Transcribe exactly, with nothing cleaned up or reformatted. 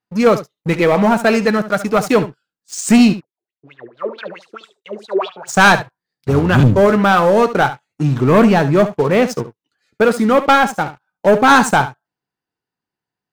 Dios de que vamos a salir de nuestra situación? Sí. Pasar de una forma a otra y gloria a Dios por eso. Pero si no pasa o pasa,